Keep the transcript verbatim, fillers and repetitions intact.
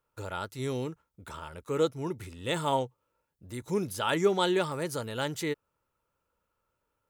घरांत येवन घाण करत म्हूण भिल्लें हांव, देखून जाळयो मारल्यो हांवें जनेलांचेर.